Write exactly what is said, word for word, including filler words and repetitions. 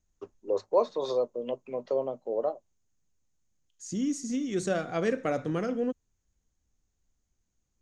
los costos, o sea, pues no, no te van a cobrar. Sí, sí, sí, y, o sea, a ver, para tomar algunos